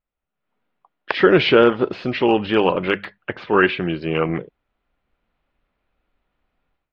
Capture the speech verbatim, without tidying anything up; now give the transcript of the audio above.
Chernyshev Central Geologic Exploration Museum